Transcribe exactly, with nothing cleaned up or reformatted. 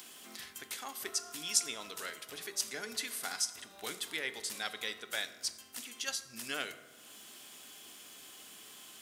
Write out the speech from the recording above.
The car fits easily on the road, but if it's going too fast, it won't be able to navigate the bends, and you just know